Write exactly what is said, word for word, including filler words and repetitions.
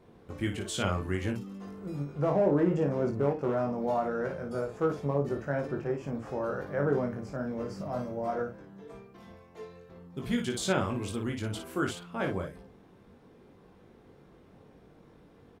the Puget Sound region. The whole region was built around the water. The first modes of transportation for everyone concerned was on the water. The Puget Sound was the region's first highway.